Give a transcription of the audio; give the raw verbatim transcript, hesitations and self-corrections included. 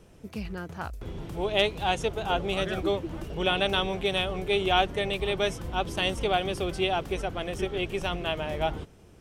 कहना था। वो एक ऐसे आदमी है जिनको भुलाना नामुमकिन है, उनके याद करने के लिए बस आप साइंस के बारे में सोचिए, आपके सपने सिर्फ एक ही सामने आएगा।